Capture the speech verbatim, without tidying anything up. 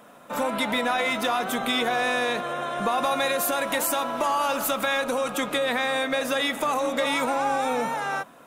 आंखों की बिनाई जा चुकी है बाबा, मेरे सर के सब बाल सफेद हो चुके हैं, मैं ज़ईफ़ा हो गई हूँ।